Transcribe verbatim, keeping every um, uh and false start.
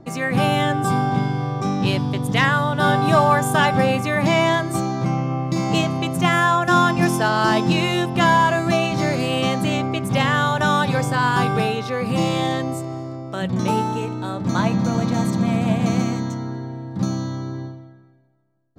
Raise your hands. If it's down on your side, raise your hands. If it's down on your side, you've got to raise your hands. If it's down on your side, raise your hands. But make it a micro adjustment.